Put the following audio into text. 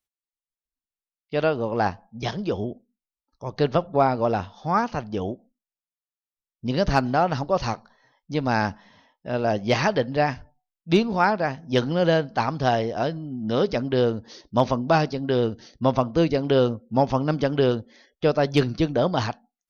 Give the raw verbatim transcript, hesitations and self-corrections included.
Cái đó gọi là giảng dụ. Còn kinh Pháp Hoa gọi là hóa thành dụ. Những cái thành đó là không có thật, nhưng mà là giả định ra, biến hóa ra, dựng nó lên tạm thời ở nửa chặng đường, một phần ba chặng đường, một phần tư chặng đường, một phần năm chặng đường, cho ta dừng chân đỡ mà hạch.